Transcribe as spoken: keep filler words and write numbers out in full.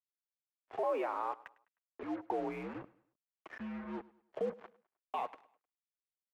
Oh yeah, you going to hook up.